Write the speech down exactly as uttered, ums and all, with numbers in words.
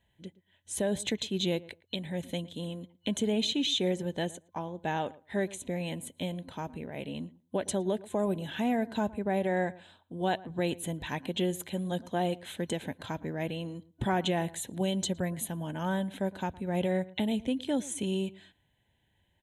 so strategic in her thinking, and today she shares with us all about her experience in copywriting, what to look for when you hire a copywriter, what rates and packages can look like for different copywriting projects, when to bring someone on for a copywriter. And I think you'll see